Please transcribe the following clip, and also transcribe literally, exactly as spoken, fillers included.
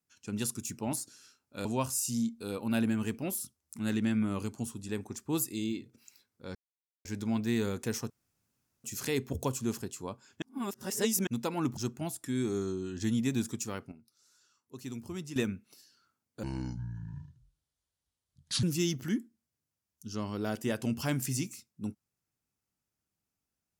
Tu vas me dire ce que tu penses, euh, voir si euh, on a les mêmes réponses, on a les mêmes euh, réponses aux dilemmes que je pose et euh, je vais demander euh, quel choix tu ferais et pourquoi tu le ferais, tu vois. Notamment, le, je pense que euh, j'ai une idée de ce que tu vas répondre. Ok, donc premier dilemme. Euh, tu ne vieillis plus, genre là, tu es à ton prime physique, donc